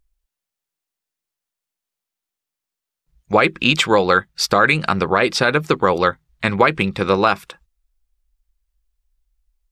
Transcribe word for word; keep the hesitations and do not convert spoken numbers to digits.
Wipe each roller, starting on the right side of the roller and wiping to the left.